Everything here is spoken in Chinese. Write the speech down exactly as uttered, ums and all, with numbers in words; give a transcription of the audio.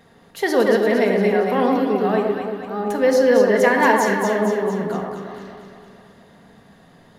确实我觉得北美那个包容度更高一点，特别是我觉得加拿大其实包容度很高。